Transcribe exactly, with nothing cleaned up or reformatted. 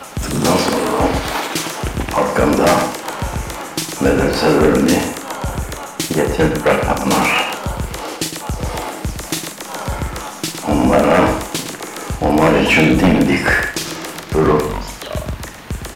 Hakkında medreselerini getirdiler onlar. Onlara, onlar için dimdik durup